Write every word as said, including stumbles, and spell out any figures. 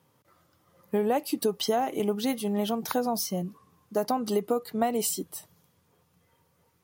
Le lac Utopia est l'objet d'une légende très ancienne, datant de l'époque malécite.